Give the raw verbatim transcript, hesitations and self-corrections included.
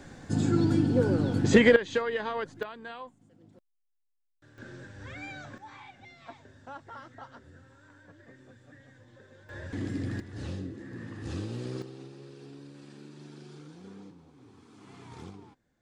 Truly yours. Is he going to show you how it's done now?